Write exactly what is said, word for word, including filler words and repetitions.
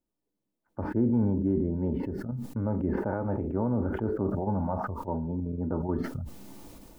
В последние недели и месяцы многие страны региона захлестывают волны массовых волнений и недовольства.